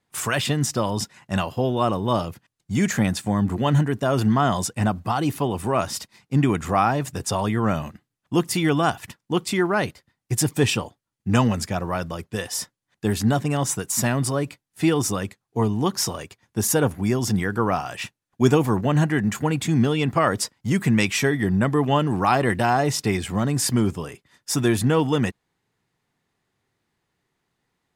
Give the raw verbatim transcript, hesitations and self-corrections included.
Fresh installs and a whole lot of love, you transformed one hundred thousand miles and a body full of rust into a drive that's all your own. Look to your left. Look to your right. It's official. No one's got a ride like this. There's nothing else that sounds like, feels like, or looks like the set of wheels in your garage. With over one hundred twenty-two million parts, you can make sure your number one ride or die stays running smoothly. So there's no limit.